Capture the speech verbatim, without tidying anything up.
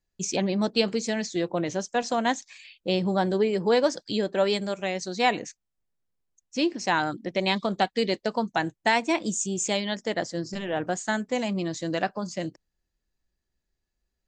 y si al mismo tiempo hicieron estudio con esas personas eh, jugando videojuegos y otro viendo redes sociales. Sí, o sea, donde tenían contacto directo con pantalla y sí, sí hay una alteración cerebral bastante en la disminución de la concentración